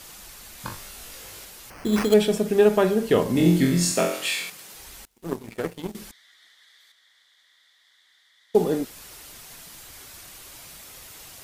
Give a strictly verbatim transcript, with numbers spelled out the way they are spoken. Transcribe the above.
E você vai achar essa primeira página aqui, ó. Make Restart. Vou clicar aqui. Comando.